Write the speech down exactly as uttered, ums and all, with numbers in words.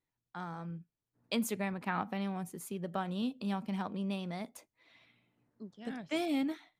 um, Instagram account if anyone wants to see the bunny, and y'all can help me name it. But Yes. then